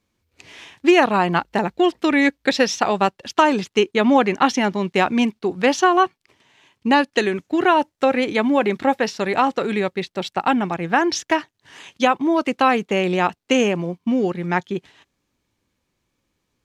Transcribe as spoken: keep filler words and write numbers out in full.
Vieraina täällä Kulttuuri Ykkösessä ovat stylisti ja muodin asiantuntija Minttu Vesala, näyttelyn kuraattori ja muodin professori Aalto-yliopistosta Anna-Mari Vänskä ja muotitaiteilija Teemu Muurimäki.